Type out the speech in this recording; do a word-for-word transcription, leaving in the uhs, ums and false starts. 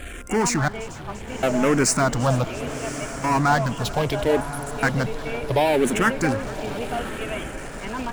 Of course, you have, have noticed that when the bar magnet was pointed toward the magnet, the bar was attracted.